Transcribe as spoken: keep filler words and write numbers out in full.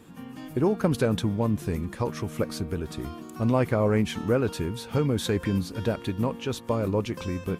It all comes down to one thing: cultural flexibility. Unlike our ancient relatives, Homo sapiens adapted not just biologically but